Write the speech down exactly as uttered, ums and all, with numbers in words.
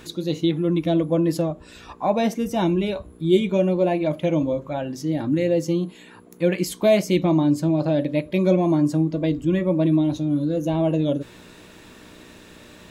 यसको चाहिँ safe load निकाल्नु पर्ने छ। अब यसले चाहिँ हामीले यही गर्नको लागि अप्ठ्यारो भएको कारणले चाहिँ हामीले यसलाई चाहिँ एउटा स्क्वायर सेपमा मान्छौँ अथवा एउटा रेक्टेङ्गलमा मान्छौँ। तपाईँ जुनै पनि बनाउन सक्नुहुन्छ जहाँबाट गर्दा